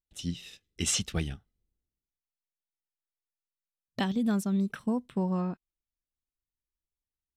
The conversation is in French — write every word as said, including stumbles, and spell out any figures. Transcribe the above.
actif et citoyen. Parler dans un micro pour euh,